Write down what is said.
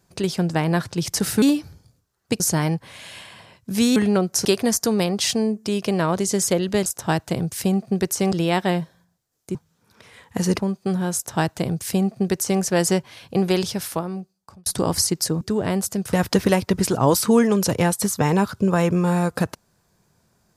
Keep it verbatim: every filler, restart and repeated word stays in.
und weihnachtlich zu fühlen sein. Wie und begegnest du Menschen, die genau diese selbe heute empfinden, beziehungsweise Lehre, die also du gefunden hast, heute empfinden, beziehungsweise in welcher Form kommst du auf sie zu? Du einst empfunden? Ich darf da vielleicht ein bisschen ausholen. Unser erstes Weihnachten war eben